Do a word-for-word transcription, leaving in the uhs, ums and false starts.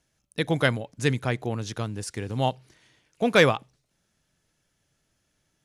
で今回もゼミ開講の時間ですけれども、今回は